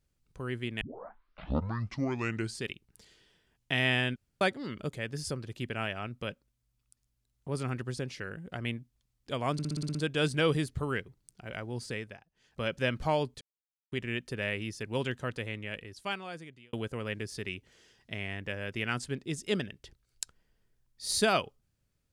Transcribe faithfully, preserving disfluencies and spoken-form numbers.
Peruvian coming to Orlando City. And like, hmm, okay, this is something to keep an eye on, but I wasn't one hundred percent sure. I mean, Alonso does know his Peru. I, I will say that. But then Paul tweeted it today. He said, Wilder Cartagena is finalizing a deal with Orlando City, and uh, the announcement is imminent. So,